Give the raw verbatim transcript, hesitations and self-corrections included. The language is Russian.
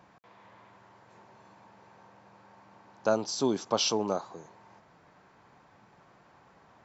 танцуй в пошел нахуй